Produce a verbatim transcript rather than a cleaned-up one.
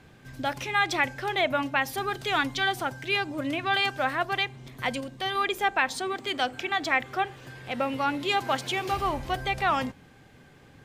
दक्षिण झारखंड एवं पार्श्ववर्ती अंचल सक्रिय घूर्णिबलय प्रभाव में आज उत्तर ओडिशा पार्श्ववर्ती दक्षिण झारखंड एवं गंगीय पश्चिमबंग उपत्यका